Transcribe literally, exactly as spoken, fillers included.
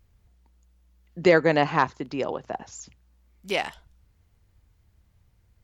they're going to have to deal with this. Yeah.